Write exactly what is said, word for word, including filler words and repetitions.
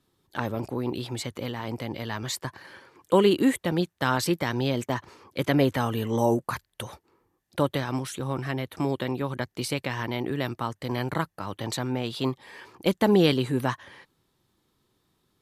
aivan kuin ihmiset eläinten elämästä, oli yhtä mittaa sitä mieltä, että meitä oli loukattu. Toteamus, johon hänet muuten johdatti sekä hänen ylenpalttinen rakkautensa meihin, että mielihyvä,